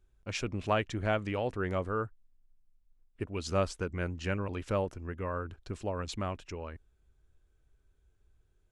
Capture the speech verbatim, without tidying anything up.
I shouldn't like to have the altering of her." It was thus that men generally felt in regard to Florence Mountjoy.